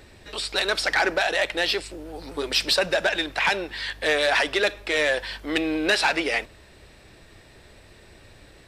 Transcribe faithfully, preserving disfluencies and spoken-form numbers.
بص تلاقي نفسك عارف بقى ريقك ناشف ومش مصدق بقى الامتحان هيجي لك من ناس عاديه يعني.